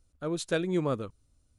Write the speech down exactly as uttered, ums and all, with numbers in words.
I was telling you, mother.